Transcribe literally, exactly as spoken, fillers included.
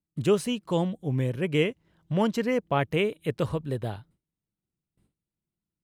ᱡᱳᱥᱤ ᱠᱚᱢ ᱩᱢᱮᱨ ᱨᱮᱜᱮ ᱢᱚᱧᱪᱚ ᱨᱮ ᱯᱟᱴᱷ ᱮ ᱮᱛᱚᱦᱚᱵ ᱞᱮᱫᱟ ᱾